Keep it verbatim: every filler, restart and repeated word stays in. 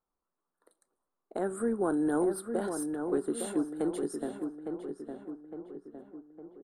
Everyone knows Everyone best knows where the shoe pinches them.